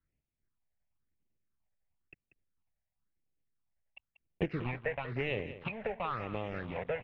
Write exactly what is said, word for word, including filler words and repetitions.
그치, 그때 당시에 상도가 아마 여덟